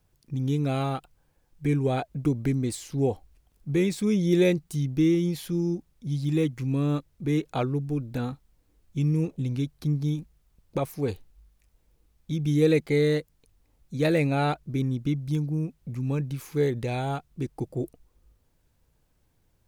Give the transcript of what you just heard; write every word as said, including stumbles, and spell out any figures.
Ningenga beluwa dobe mesuɔ beyisu yiyilɛ ti beyisu yiyilɛ juma be alobo ɔdã inu linge kigi kpafue ibiyɛlɛkɛ yalɛnga beni bebiegu juma diffuɛ daa bekoko.